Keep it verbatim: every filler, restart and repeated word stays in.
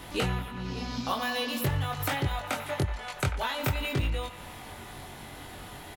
Yeah, all my ladies stand up, stand up. Wine for the video.